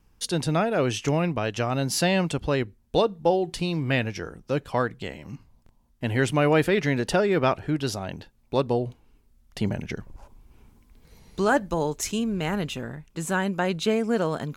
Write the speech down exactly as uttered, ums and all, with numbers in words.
And tonight I was joined by John and Sam to play Blood Bowl Team Manager, the card game. And here's my wife Adrienne to tell you about who designed Blood Bowl Team Manager. Blood Bowl Team Manager, designed by Jay Little and